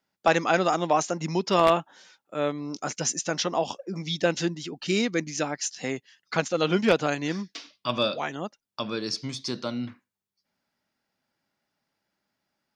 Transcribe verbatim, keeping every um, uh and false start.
bei dem einen oder anderen war es dann die Mutter. Ähm, also das ist dann schon auch irgendwie dann, finde ich, okay, wenn du sagst, hey, du kannst an Olympia teilnehmen. Aber, why not? Aber das müsste ja dann